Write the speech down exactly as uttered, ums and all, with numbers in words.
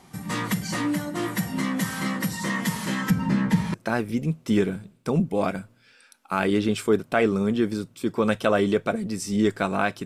Tá a vida inteira, então bora. Aí a gente foi da Tailândia, vis- ficou naquela ilha paradisíaca lá, que